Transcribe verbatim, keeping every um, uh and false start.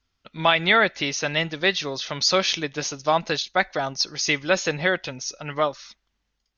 Minorities and individuals from socially disadvantaged backgrounds receive less inheritance and wealth.